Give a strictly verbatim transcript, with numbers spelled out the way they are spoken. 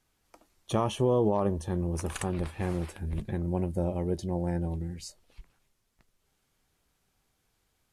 Joshua Waddington was a friend of Hamilton and one of the original landowners.